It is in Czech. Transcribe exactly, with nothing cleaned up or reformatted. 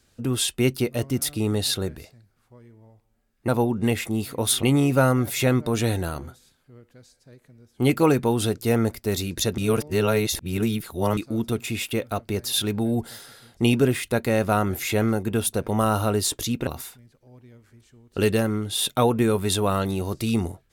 Jdu s pěti etickými sliby. Novou dnešních oslav. Nyní vám všem požehnám. Nikoli pouze těm, kteří před Jordilejs bílí v chvolí útočiště a pět slibů, nýbrž také vám všem, kdo jste pomáhali z příprav. Lidem z audiovizuálního týmu.